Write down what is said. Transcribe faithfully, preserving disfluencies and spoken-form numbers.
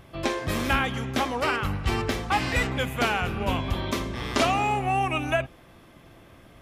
Now you come around, a dignified woman. Don't wanna let